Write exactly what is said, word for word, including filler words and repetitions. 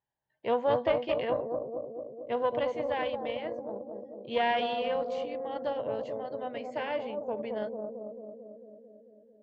Eu vou ter que, eu, eu vou precisar ir mesmo, e aí eu te mando, eu te mando uma mensagem combinando